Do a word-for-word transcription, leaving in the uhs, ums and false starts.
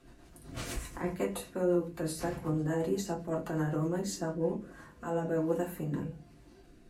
Aquests productes secundaris aporten aroma i sabor a la beguda final.